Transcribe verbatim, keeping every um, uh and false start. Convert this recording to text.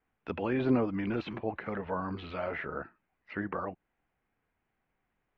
The blazon of the municipal coat of arms is azure, three barrel.